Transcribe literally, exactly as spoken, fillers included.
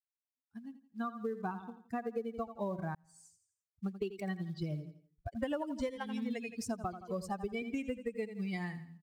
ano, number ba? Kung kada ganitong oras, mag-take ka na ng gel. Dalawang gel lang yung nilagay ko sa bag ko. Sabi niya, hindi, dagdagan mo yan.